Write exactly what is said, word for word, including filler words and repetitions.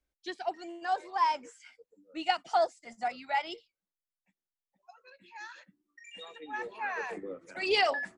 Just open those legs. We got pulses. Are you ready? For you.